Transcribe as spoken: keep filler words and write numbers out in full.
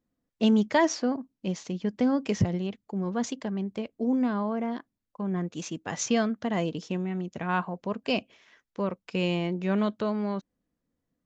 En mi caso, este, yo tengo que salir como básicamente una hora con anticipación para dirigirme a mi trabajo. ¿Por qué? Porque yo no tomo